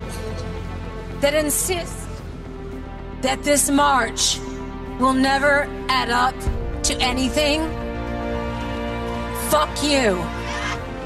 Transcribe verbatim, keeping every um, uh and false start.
that insist that this march will never add up to anything, fuck you.